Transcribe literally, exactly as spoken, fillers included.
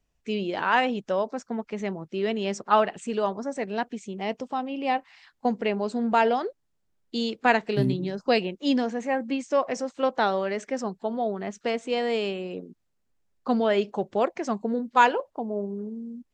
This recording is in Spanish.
actividades y todo, pues como que se motiven y eso. Ahora, si lo vamos a hacer en la piscina de tu familiar, compremos un balón y para que los Sí. niños jueguen. Y no sé si has visto esos flotadores que son como una especie de, como de icopor, que son como un palo, como un